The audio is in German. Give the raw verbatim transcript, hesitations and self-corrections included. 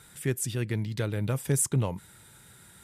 vierzigjährige Niederländer festgenommen.